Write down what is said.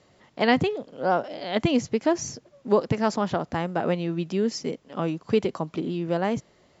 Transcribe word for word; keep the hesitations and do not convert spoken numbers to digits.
And I think uh, I think it's because work takes up so much of our time but when you reduce it or you quit it completely you realise